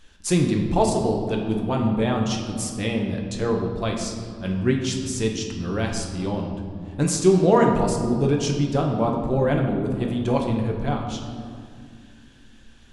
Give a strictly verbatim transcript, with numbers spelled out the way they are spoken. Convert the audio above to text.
It seemed impossible that with one bound she could span that terrible place and reach the sedged morass beyond, and still more impossible that it should be done by the poor animal with Evie Dot in her pouch.